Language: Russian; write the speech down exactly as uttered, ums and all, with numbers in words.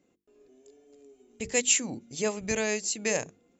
пикачу я выбираю тебя